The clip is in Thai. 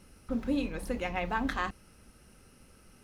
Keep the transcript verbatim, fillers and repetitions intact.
คุณผู้หญิงรู้สึกยังไงบ้างคะ